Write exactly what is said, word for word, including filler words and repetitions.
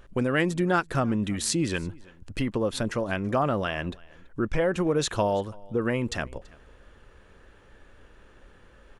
When the rains do not come in due season, the people of central Anganaland repair to what is called the Rain Temple.